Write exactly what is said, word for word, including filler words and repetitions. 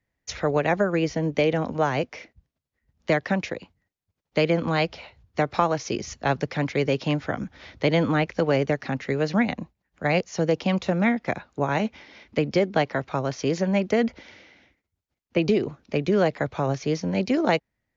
for whatever reason, they don't like their country. They didn't like their policies of the country they came from. They didn't like the way their country was ran, right? So they came to America. Why? They did like our policies, and they did, they do. They do like our policies, and they do like